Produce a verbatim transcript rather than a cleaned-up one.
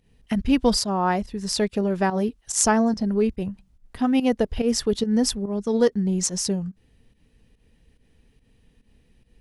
And people saw I through the circular valley, silent and weeping, coming at the pace which in this world the litanies assume.